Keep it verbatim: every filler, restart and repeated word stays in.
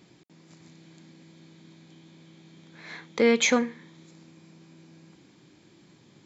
ты о чем